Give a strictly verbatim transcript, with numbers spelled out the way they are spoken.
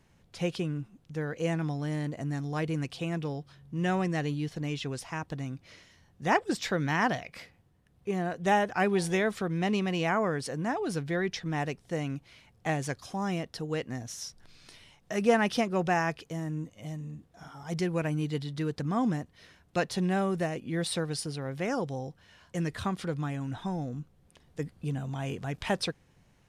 taking their animal in and then lighting the candle, knowing that a euthanasia was happening. That was traumatic. You know, that I was there for many, many hours, and that was a very traumatic thing as a client to witness. Again, I can't go back and, and uh, I did what I needed to do at the moment, but to know that your services are available in the comfort of my own home, the, you know, my, my pets are